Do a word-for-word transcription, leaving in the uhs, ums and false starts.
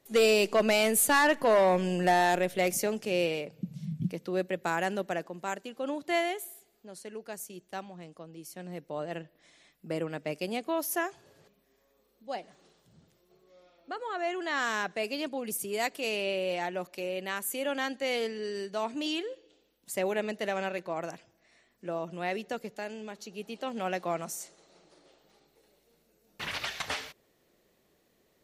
de comenzar con la reflexión que, que estuve preparando para compartir con ustedes. No sé, Lucas, si estamos en condiciones de poder ver una pequeña cosa. Bueno, vamos a ver una pequeña publicidad que a los que nacieron antes del dos mil seguramente la van a recordar. Los nuevitos que están más chiquititos no la conocen.